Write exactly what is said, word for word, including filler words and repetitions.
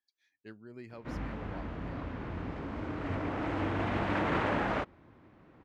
It really helps me a lot with the algorithm.